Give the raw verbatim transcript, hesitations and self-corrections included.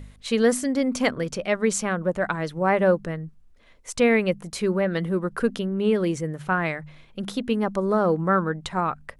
She listened intently to every sound with her eyes wide open, staring at the two women who were cooking mealies in the fire and keeping up a low, murmured talk.